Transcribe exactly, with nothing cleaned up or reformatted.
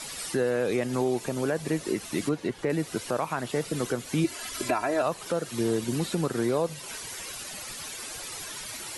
يعني انه كان ولاد رزق الجزء الثالث الصراحه انا شايف انه كان فيه دعايه اكتر لموسم الرياض